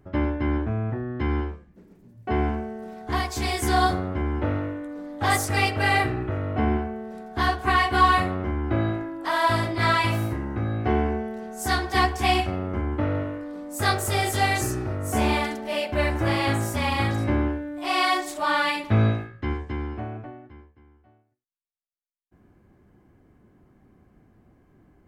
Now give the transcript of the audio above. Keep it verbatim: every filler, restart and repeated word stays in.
A chisel, a scraper, a pry bar, a knife, some duct tape, some scissors, sandpaper, clamp, sand, and twine.